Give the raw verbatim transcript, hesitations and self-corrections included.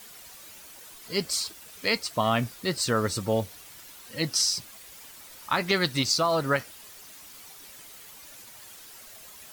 It's, it's fine. It's serviceable. It's, I give it the solid rec...